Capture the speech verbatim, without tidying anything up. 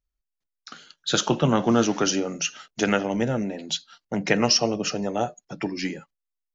S'escolta en algunes ocasions, generalment en nens, en què no sol assenyalar patologia.